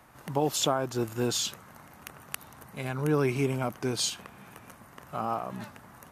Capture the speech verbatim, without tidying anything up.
both sides of this and really heating up this um,